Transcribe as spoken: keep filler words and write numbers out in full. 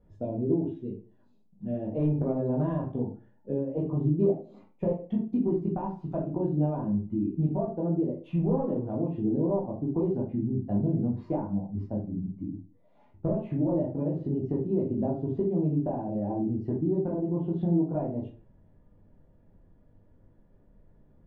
stavano i russi, eh, entra nella NATO eh, e così via. Cioè tutti questi passi faticosi in avanti mi portano a dire ci vuole una voce dell'Europa più coesa, più unita. Noi non siamo gli Stati Uniti, però ci vuole attraverso iniziative che dal sostegno militare alle iniziative per la ricostruzione dell'Ucraina